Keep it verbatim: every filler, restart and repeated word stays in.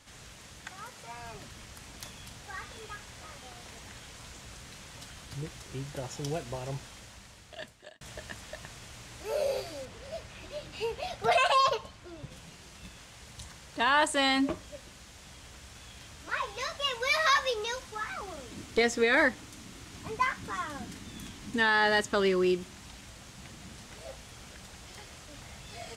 Eat Dawson wet bottom. Dawson. Mike, look at we're having new flowers. Yes, we are. And that flower. Nah, that's probably a weed.